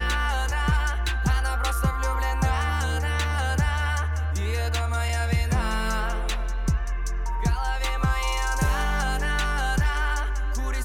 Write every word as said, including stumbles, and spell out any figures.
Она, она просто влюблена, она, она, и это моя вина. В голове моей она, она, курит